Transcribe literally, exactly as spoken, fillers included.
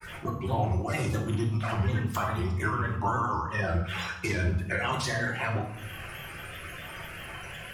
were blown away that we didn't come in fighting Aaron Burr and, and Alexander Hamilton.